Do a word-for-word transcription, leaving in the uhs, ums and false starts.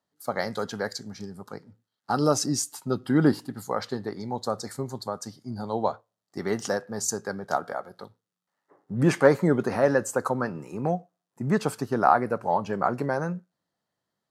Verein Deutsche Werkzeugmaschinenfabriken. Anlass ist natürlich die bevorstehende E M O zwanzig fünfundzwanzig in Hannover, die Weltleitmesse der Metallbearbeitung. Wir sprechen über die Highlights der kommenden E M O, die wirtschaftliche Lage der Branche im Allgemeinen,